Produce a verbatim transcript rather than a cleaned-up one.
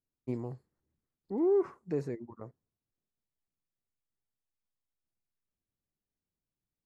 Mínimo. Uf, de seguro.